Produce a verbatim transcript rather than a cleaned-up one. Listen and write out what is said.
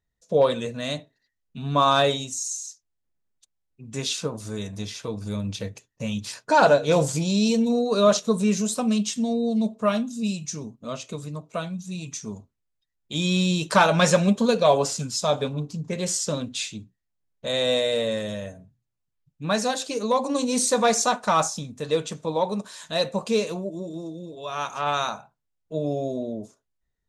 spoiler, né? Mas deixa eu ver, deixa eu ver onde é que tem. Cara, eu vi no, eu acho que eu vi justamente no, no Prime Video. Eu acho que eu vi no Prime Video. E, cara, mas é muito legal, assim, sabe? É muito interessante. É... Mas eu acho que logo no início você vai sacar, assim, entendeu? Tipo, logo. no- É, porque o, o, o- a, a- o,